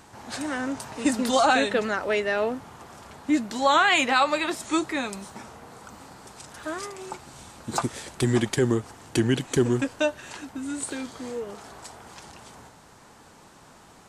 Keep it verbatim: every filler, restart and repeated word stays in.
Yeah, he's blind. Spook him that way though. He's blind. How am I gonna spook him? Hi. Give me the camera. Give me the camera. This is so cool.